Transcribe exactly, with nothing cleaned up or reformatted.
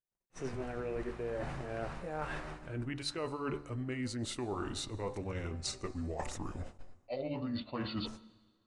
This has been a really good day, yeah. Yeah. And we discovered amazing stories about the lands that we walked through. All of these places